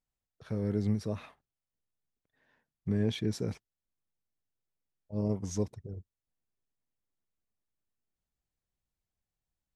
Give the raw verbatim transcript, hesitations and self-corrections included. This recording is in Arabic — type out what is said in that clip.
خوارزمي صح. ماشي اسأل. اه بالظبط كده.